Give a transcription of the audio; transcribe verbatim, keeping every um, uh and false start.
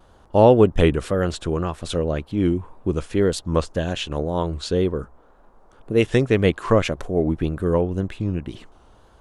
All would pay deference to an officer like you, with a fierce mustache and a long saber. But they think they may crush a poor weeping girl with impunity.